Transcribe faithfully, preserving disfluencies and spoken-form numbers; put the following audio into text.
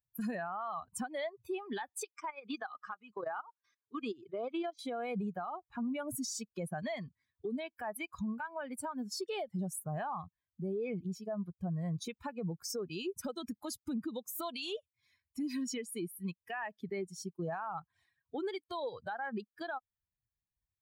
없어요. 저는 팀 라치카의 리더 가비고요. 우리 레디오쇼의 리더 박명수 씨께서는 오늘까지 건강관리 차원에서 쉬게 되셨어요. 내일 이 시간부터는 쥐팍의 목소리, 저도 듣고 싶은 그 목소리 들으실 수 있으니까 기대해 주시고요. 오늘이 또 나라를 이끌어